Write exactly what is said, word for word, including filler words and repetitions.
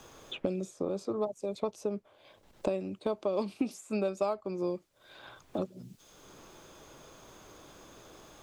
Wenn das so ist, du hast ja trotzdem deinen Körper und bist in deinem Sarg und so. Also